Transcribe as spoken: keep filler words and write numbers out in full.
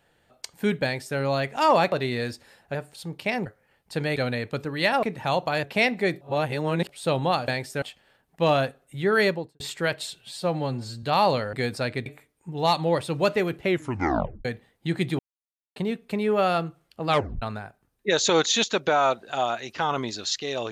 food banks that are like, oh, I is I have some canned to make donate, but the reality could help. I canned good, well, Halo so much banks there, but you're able to stretch someone's dollar goods. I could make a lot more. So what they would pay for the good, you could do. Can you can you um elaborate on that? Yeah, so it's just about uh, economies of scale.